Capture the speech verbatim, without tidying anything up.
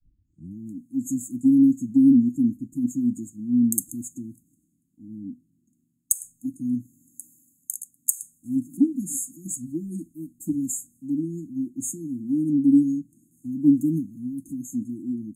Uh, it's just, if you know what you're doing, you can potentially just ruin your pistol. Uh, okay. I think that's, that's really it to this video. It's sort of a random video. I've been getting a lot of questions lately.